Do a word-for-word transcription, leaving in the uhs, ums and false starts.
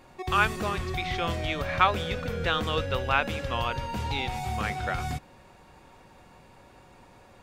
I'm going to be showing you how you can download the Labby mod in Minecraft.